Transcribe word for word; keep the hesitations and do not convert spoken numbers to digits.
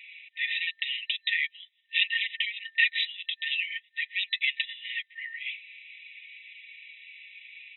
They sat down to table, and after an excellent dinner, they went into the library.